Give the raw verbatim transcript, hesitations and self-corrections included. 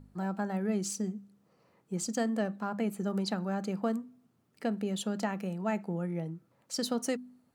然后要搬来瑞士，也是真的八辈子都没想过要结婚，更别说嫁给外国人。是说最